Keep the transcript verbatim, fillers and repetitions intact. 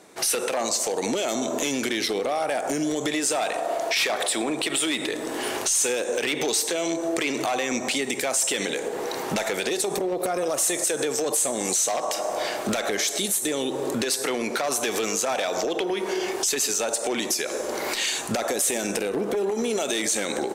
Să transformăm îngrijorarea în mobilizare și acțiuni chibzuite, să ripostăm prin a le împiedica schemele. Dacă vedeți o provocare la secția de vot sau în sat, dacă știți de, despre un caz de vânzare a votului, sesizați poliția. Dacă se întrerupe lumina, de exemplu,